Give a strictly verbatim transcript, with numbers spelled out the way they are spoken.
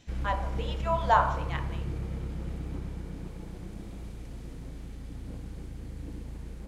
I believe you're laughing at me.